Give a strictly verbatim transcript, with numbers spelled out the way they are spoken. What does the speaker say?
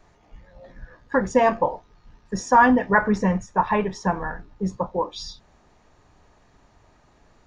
For example, the sign that represents the height of summer is the horse.